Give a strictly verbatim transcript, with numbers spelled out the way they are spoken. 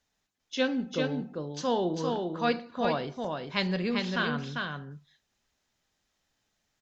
jungle, jungle, towr, coed poeth, penrhyw llan,